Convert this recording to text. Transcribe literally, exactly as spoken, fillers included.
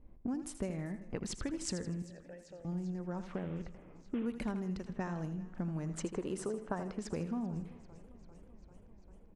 Once there, it was pretty certain that by following the rough road, we would come into the valley, from whence he could easily find his way home.